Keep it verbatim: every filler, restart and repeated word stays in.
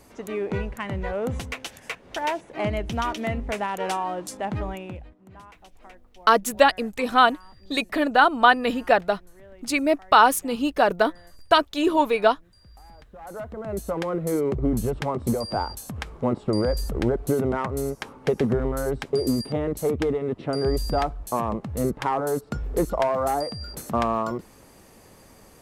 to do any kind of nose press, and it's not meant for that at all. It's definitely not a park for. ਅੱਜ ਦਾ ਇਮਤਿਹਾਨ ਲਿਖਣ ਦਾ ਮਨ ਨਹੀਂ ਕਰਦਾ। ਜੇ ਮੈਂ ਪਾਸ ਨਹੀਂ ਕਰਦਾ ਤਾਂ ਕੀ ਹੋਵੇਗਾ? So I'd recommend someone who who just wants to go fast, wants to rip rip through the mountain, hit the groomers. It, you can take it into chundery stuff. Um, in powders, it's all right. Um,